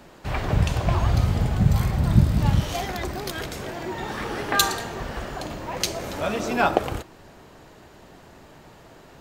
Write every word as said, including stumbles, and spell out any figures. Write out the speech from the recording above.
Allez, Sina.